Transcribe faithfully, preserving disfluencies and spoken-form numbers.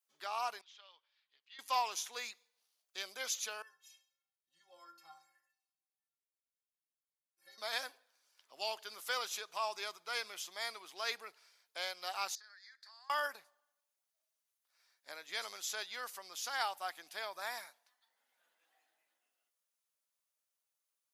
God. And so if you fall asleep in this church, you are tired. Amen. I walked in the fellowship hall the other day, and Miss Amanda was laboring, and I said, "Are you tired?" And a gentleman said, "You're from the South, I can tell that."